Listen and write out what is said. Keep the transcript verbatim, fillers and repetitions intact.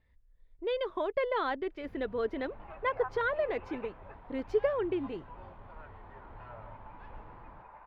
నేను హోటల్లో ఆర్డర్ చేసిన భోజనం నాకు చాలా నచ్చింది. రుచిగా ఉండింది.